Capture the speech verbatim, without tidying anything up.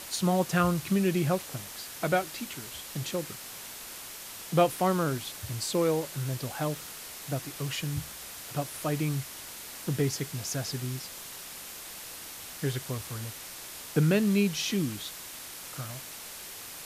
small-town community health clinics about teachers and children, about farmers and soil and mental health, about the ocean, about fighting for basic necessities. Here's a quote for you. "The men need shoes, Colonel.